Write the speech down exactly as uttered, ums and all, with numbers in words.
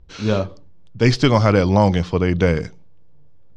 Yeah. They still gonna have that longing for their dad.